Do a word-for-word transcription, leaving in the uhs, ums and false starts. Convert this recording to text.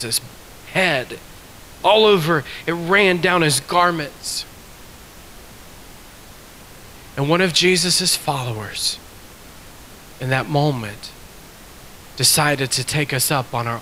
his head. All over, it ran down his garments. And one of Jesus' followers in that moment decided to take us up on our